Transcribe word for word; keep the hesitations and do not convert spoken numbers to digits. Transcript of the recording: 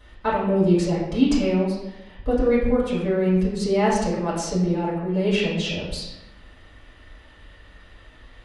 I don't know the exact details, but the reports are very enthusiastic about symbiotic relationships.